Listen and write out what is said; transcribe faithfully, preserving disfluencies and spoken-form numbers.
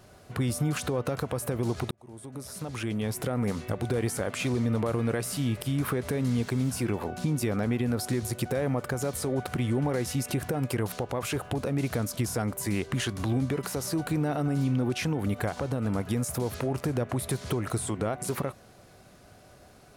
пояснив, что атака поставила под угрозу газоснабжение страны. Об ударе сообщила Минобороны России. Киев это не комментировал. Индия намерена вслед за Китаем отказаться от приема российских танкеров, попавших под американские санкции, пишет Bloomberg со ссылкой на анонимного чиновника. По данным агентства, в порты допустят только суда, зафрахованные